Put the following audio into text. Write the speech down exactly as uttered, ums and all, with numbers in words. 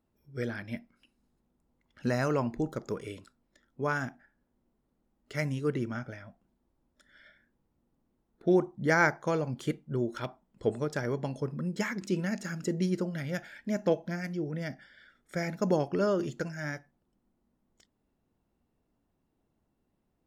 เวลาเนี้ยแล้วลองพูดกับตัวเองว่าแค่นี้ก็ดีมากแล้วพูดยากก็ลองคิดดูครับผมเข้าใจว่าบางคนมันยากจริงนะอาจารย์จะดีตรงไหนอะเนี่ยตกงานอยู่เนี่ยแฟนก็บอกเลิกอีกต่างหาก